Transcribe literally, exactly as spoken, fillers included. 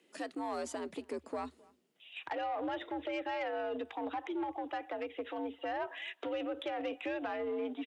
Concrètement, euh, ça implique quoi ? Alors, moi, je conseillerais euh, de prendre rapidement contact avec ces fournisseurs pour évoquer avec eux bah, les